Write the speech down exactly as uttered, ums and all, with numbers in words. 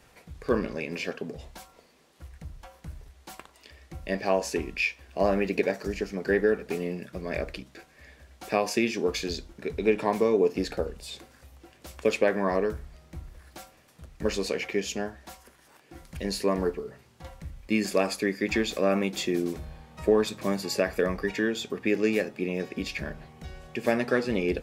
permanently indestructible. And Palisage, allowing me to get back a creature from a graveyard at the beginning of my upkeep. Palisage works as a good combo with these cards: Fletchbag Marauder, Merciless Executioner, and Slum Reaper. These last three creatures allow me to force opponents to sack their own creatures repeatedly at the beginning of each turn. To find the cards I need,